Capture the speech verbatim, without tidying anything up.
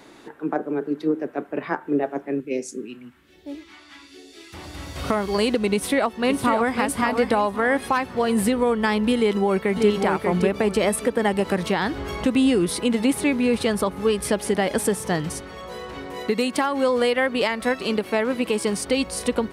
empat koma tujuh tetap berhak mendapatkan B S U ini. Currently, the Ministry of Manpower has handed over five point zero nine billion worker data from B P J S Ketenagakerjaan to be used in the distributions of wage subsidy assistance. The data will later be entered in the verification stage to complete